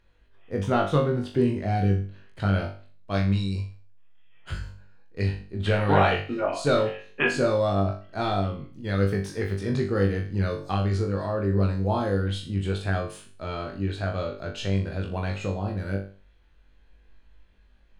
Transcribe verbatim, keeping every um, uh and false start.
It's not something that's being added kind of by me generally. Right. No. So so uh, um, you know, if it's if it's integrated, you know, obviously they're already running wires. You just have uh, you just have a, a chain that has one extra line in it.